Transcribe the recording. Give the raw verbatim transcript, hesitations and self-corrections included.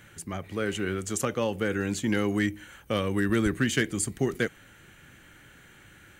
It's my pleasure. It's just like all veterans, you know, we, uh, we really appreciate the support that